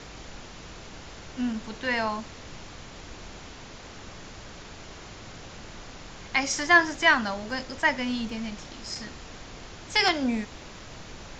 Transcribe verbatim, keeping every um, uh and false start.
嗯，不对哦。哎，实际上是这样的，我跟再给你一点点提示，这个女